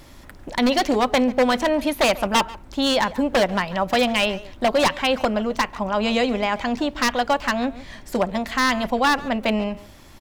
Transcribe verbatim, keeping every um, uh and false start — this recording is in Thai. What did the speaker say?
อันนี้ก็ถือว่าเป็นโปรโมชั่นพิเศษสำหรับที่เพิ่งเปิดใหม่เนาะเพราะยังไงเราก็อยากให้คนมารู้จักของเราเยอะๆอยู่แล้วทั้งที่พักแล้วก็ทั้งสวนข้างๆเนี่ยเพราะว่ามันเป็น